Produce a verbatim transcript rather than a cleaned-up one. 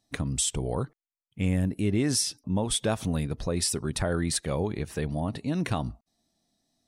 come store. And it is most definitely the place that retirees go if they want income.